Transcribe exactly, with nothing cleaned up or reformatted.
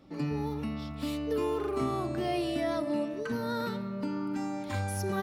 Ой, дорогая луна,